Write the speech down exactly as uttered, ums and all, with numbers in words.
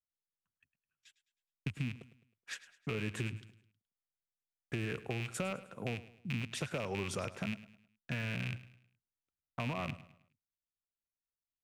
Öğretirim. Ee, olsa o mutlaka olur zaten. Ee, ama